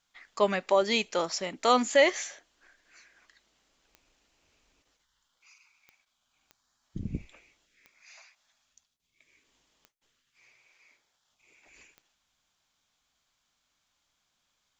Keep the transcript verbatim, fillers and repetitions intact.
come pollitos, entonces,